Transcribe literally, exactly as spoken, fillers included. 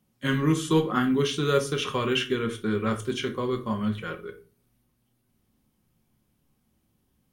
امروز صبح انگشت دستش خارش گرفته، رفته چکاپ کامل کرده.